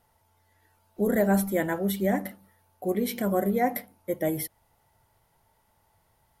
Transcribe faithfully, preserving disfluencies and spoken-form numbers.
Ur-hegaztia nagusiak, kulixka gorriak eta izotza.